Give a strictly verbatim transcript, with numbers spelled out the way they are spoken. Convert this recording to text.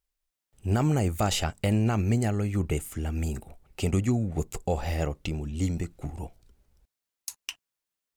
Nam Naivasha en nam minyalo yude flamingo, kendo jowuoth ohero timo limbe kuro.